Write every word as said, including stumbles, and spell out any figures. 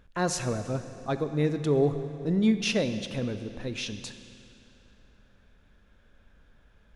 As, however, I got near the door, a new change came over the patient.